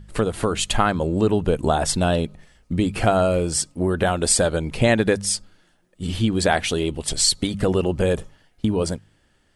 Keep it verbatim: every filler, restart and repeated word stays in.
for the first time a little bit last night because we're down to seven candidates. He was actually able to speak a little bit. He wasn't